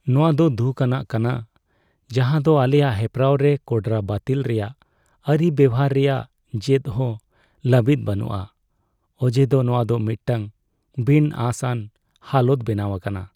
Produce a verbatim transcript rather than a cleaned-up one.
ᱱᱚᱶᱟ ᱫᱚ ᱫᱩᱠ ᱟᱱᱟᱜ ᱠᱟᱱᱟ ᱡᱟᱦᱟᱸ ᱫᱚ ᱟᱞᱮᱭᱟᱜ ᱦᱮᱯᱨᱟᱣ ᱨᱮ ᱠᱚᱰᱨᱟ ᱵᱟᱹᱛᱤᱞ ᱨᱮᱭᱟᱜ ᱟᱹᱨᱤ ᱵᱮᱣᱦᱟᱨ ᱨᱮᱭᱟᱜ ᱡᱮᱫ ᱦᱚᱸ ᱞᱟᱹᱵᱤᱛ ᱵᱟᱹᱱᱩᱜᱼᱟ, ᱚᱡᱮ ᱫᱚ ᱱᱚᱶᱟ ᱫᱚ ᱢᱤᱫᱴᱟᱝ ᱵᱤᱱᱼᱟᱸᱥᱼᱟᱱ ᱦᱟᱞᱚᱛ ᱵᱮᱱᱟᱣ ᱟᱠᱟᱱᱟ ᱾